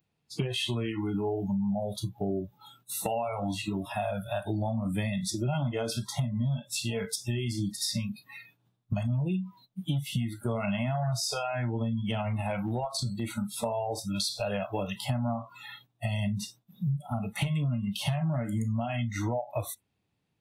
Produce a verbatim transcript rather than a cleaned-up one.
especially with all the multiple files you'll have at long events. If it only goes for ten minutes, yeah, it's easy to sync manually. If you've got an hour, say, well, then you're going to have lots of different files that are spat out by the camera, and uh, depending on your camera, you may drop a